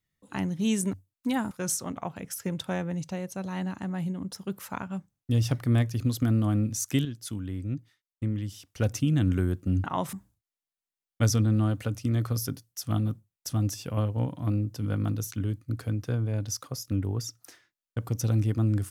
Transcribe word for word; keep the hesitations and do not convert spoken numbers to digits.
ein riesen ja, Riss und auch extrem teuer, wenn ich da jetzt alleine einmal hin und zurück fahre. Ja, ich habe gemerkt, ich muss mir einen neuen Skill zulegen, nämlich Platinen löten. Auf. Weil so eine neue Platine kostet zweihundertzwanzig Euro und wenn man das löten könnte, wäre das kostenlos. Ich habe Gott sei Dank jemanden gefunden,